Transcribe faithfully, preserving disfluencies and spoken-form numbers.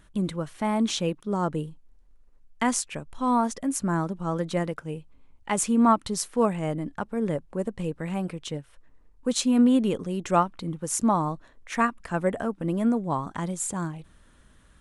into a fan-shaped lobby. Estra paused and smiled apologetically as he mopped his forehead and upper lip with a paper handkerchief, which he immediately dropped into a small, trap-covered opening in the wall at his side.